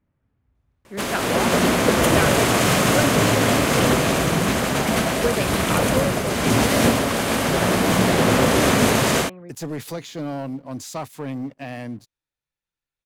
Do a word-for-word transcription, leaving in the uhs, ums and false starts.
就是想到这样问题，会被查出。It's a reflection on on suffering and